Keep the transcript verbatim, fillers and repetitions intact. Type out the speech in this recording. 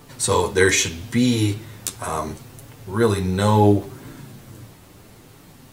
So there should be um, really no